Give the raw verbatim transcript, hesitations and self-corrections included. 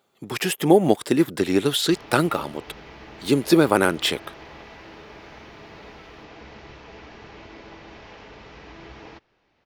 بہٕ چھس تمو مختلف دلیلو سۭتۍ تنگ آمت یم ژٕ مےٚ ونان چھکھ۔